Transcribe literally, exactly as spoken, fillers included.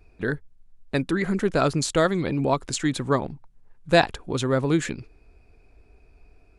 and three hundred thousand starving men walked the streets of Rome. That was a revolution.